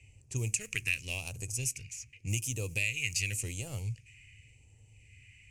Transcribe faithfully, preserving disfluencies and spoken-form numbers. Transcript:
to interpret that law out of existence. Nikki Dobey and Jennifer Young